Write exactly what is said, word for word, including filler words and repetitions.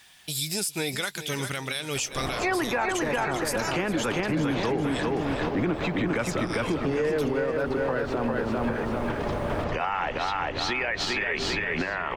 Единственная игра, которая мне прям реально очень понравилась. Guys, see, I see, I see now.